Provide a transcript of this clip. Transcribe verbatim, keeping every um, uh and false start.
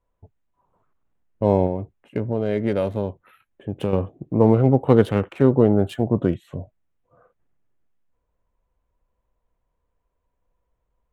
어, 이번에 아기 낳아서 진짜 너무 행복하게 잘 키우고 있는 친구도 있어.